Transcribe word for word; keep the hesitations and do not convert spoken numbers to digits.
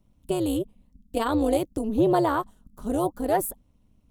केली, त्यामुळे तुम्ही मला खरोखरच